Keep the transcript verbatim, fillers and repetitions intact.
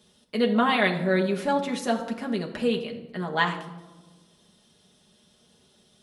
In admiring her, you felt yourself becoming a pagan and a lackey.